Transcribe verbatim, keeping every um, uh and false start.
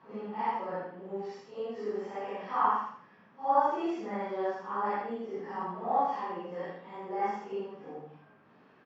putting effort moves into the second half, policy measures are likely to become more targeted and less painful.